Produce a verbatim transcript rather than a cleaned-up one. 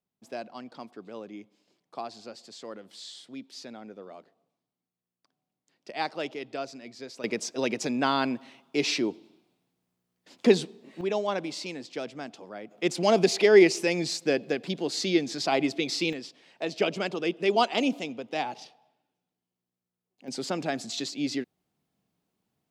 that uncomfortability causes us to sort of sweep sin under the rug, to act like it doesn't exist, like it's like it's a non-issue. Because we don't want to be seen as judgmental, right? It's one of the scariest things that, that people see in society is being seen as, as judgmental. They, they want anything but that. And so sometimes it's just easier